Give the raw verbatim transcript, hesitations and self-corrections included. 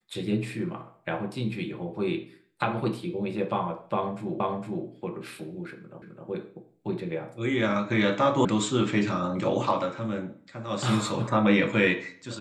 直接去嘛，然后进去以后会他们会提供一些帮帮助帮助或者服务什么的什么的，会会这个样子。可以啊，可以啊，大多都是非常友好的。他们看到新手，他们也会就是